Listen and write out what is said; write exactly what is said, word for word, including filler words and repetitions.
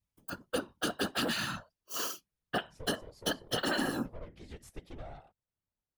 そうそうそうそう。これ技術的な